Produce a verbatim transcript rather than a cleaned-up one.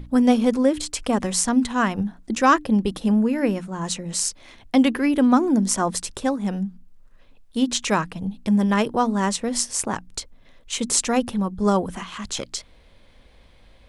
When they had lived together some time, the Draken became weary of Lazarus, and agreed among themselves to kill him. Each Draken, in the night while Lazarus slept, should strike him a blow with a hatchet.